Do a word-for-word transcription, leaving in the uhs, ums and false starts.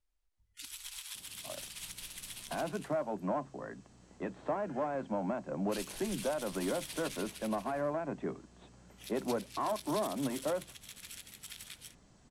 As it traveled northward, its sidewise momentum would exceed that of the Earth's surface in the higher latitudes. It would outrun the Earth's